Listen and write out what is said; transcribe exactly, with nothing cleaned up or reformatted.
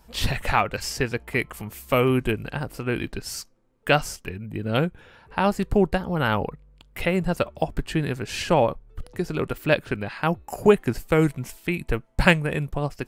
Check out a scissor kick from Foden. Absolutely disgusting, you know. How's he pulled that one out? Kane has an opportunity of a shot. Gives a little deflection there. How quick is Foden's feet to bang that in past the